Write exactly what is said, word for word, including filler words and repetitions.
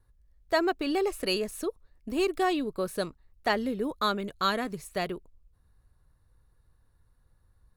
తమ పిల్లల శ్రేయస్సు, దీర్ఘాయువు కోసం తల్లులు ఆమెను ఆరాధిస్తారు.